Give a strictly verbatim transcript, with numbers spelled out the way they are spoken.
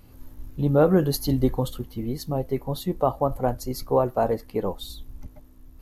L'immeuble de style déconstructivisme a été conçu par Juan Francisco Álvarez Quirós.